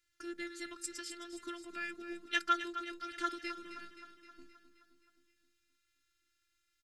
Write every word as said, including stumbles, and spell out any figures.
그 냄새 막 진짜 심한 거 그런 거 말고 약간 요강 연기 타도 되고